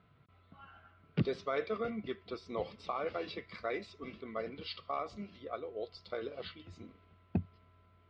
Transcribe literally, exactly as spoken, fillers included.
Des Weiteren gibt es noch zahlreiche Kreis- und Gemeindestraßen, die alle Ortsteile erschließen.